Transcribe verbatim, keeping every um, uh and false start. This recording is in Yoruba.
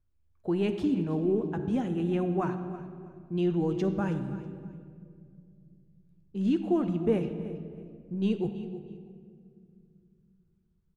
Kò yẹ kí ìnáwó àbí ayẹyẹ wà ní irú ọjọ́ báyìí. Èyí kò rí bẹ́ẹ̀ ní òkè.